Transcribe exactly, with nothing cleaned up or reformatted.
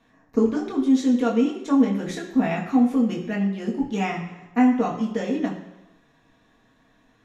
Thủ tướng Tôn Jin Sương cho biết trong lĩnh vực sức khỏe không phân biệt ranh giới quốc gia, an toàn y tế là